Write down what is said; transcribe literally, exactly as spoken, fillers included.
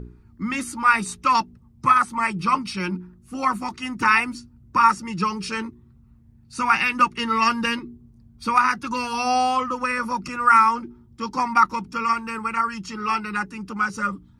miss my stop, pass my junction four fucking times, pass me junction. So I end up in London. So I had to go all the way fucking round to come back up to London. When I reach in London, I think to myself,